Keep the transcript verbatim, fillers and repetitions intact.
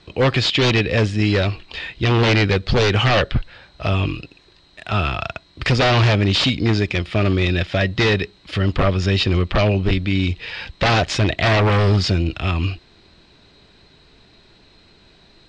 orchestrated as the uh, young lady that played harp, um, uh, because I don't have any sheet music in front of me, and if I did for improvisation, it would probably be dots and arrows and um,